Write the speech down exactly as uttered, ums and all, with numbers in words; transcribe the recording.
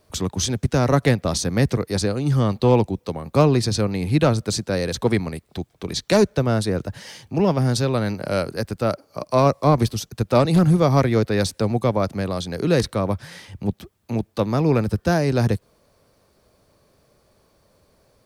kun sinne pitää rakentaa se metro ja se on ihan tolkuttoman kallis ja se on niin hidas, että sitä ei edes kovin moni tulisi käyttämään sieltä. Mulla on vähän sellainen että tämä aavistus, että tämä on ihan hyvä harjoita ja sitten on mukavaa, että meillä on sinne yleiskaava, mutta, mutta mä luulen, että tämä ei lähde